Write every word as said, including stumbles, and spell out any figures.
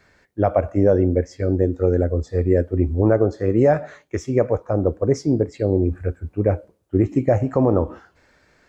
la partida de inversión dentro de la Consejería de Turismo. Una consejería que sigue apostando por esa inversión en infraestructuras turísticas y, cómo no,